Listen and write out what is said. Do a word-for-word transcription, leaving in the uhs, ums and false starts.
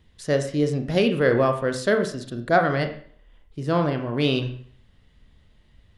says he isn't paid very well for his services to the government. He's only a Marine.